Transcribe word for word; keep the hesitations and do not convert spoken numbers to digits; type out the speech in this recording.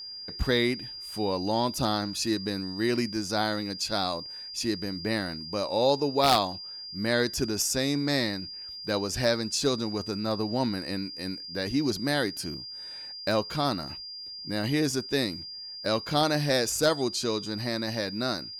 prayed for a long time. She had been really desiring a child. She had been barren, but all the while married to the same man that was having children with another woman and, and that he was married to, Elkanah. Now, here's the thing. Elkanah had several children. Hannah had none.